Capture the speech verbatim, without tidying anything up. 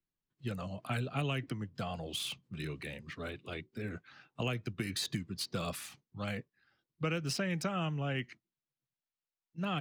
You know, I, I like the McDonald's video games, right? Like they're, I like the big stupid stuff, right? But at the same time, like, nah,